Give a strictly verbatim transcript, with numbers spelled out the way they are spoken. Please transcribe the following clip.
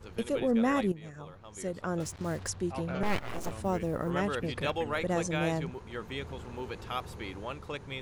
If it were Maddie now, said Honest Mark, speaking not as a father or matchmaker, but as a man. Your vehicles will move at top speed. One click means